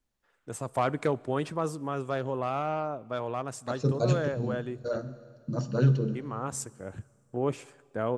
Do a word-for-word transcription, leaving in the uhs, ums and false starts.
Dessa fábrica é o point, mas, mas vai rolar, vai rolar na A cidade toda cidade ou é o toda. L? É, na cidade toda. Que massa, cara. Poxa,